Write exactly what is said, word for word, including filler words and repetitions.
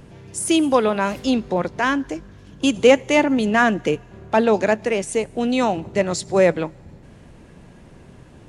símbolo nan importante y determinante para lograr esa unión de los pueblos.